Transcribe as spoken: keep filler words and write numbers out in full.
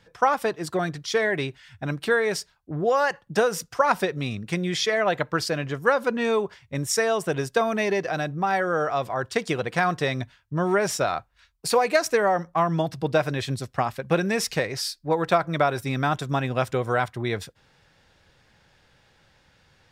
Profit is going to charity. And I'm curious, what does profit mean? Can you share like a percentage of revenue in sales that is donated? An admirer of articulate accounting, Marissa. So I guess there are, are multiple definitions of profit, but in this case, what we're talking about is the amount of money left over after we have